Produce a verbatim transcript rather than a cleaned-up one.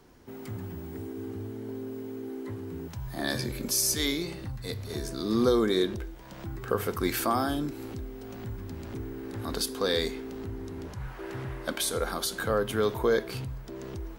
And as you can see, it is loaded perfectly fine. I'll just play episode of House of Cards real quick.